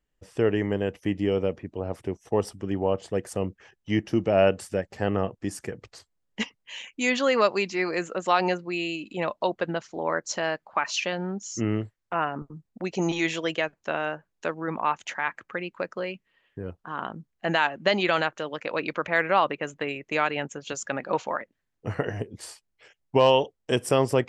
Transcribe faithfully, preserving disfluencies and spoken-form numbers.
thirty minute video that people have to forcibly watch, like some YouTube ads that cannot be skipped? Usually what we do is, as long as we, you know, open the floor to questions, mm. um, we can usually get the, the room off track pretty quickly. Yeah. Um, and that then you don't have to look at what you prepared at all, because the, the audience is just going to go for it. All right. Well, it sounds like